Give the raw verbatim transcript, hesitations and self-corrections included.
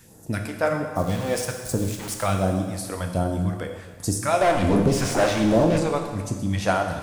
na kytaru a věnuje se především skládání instrumentální hudby. Při skládání hudby se snaží neomezovat určitými žánry.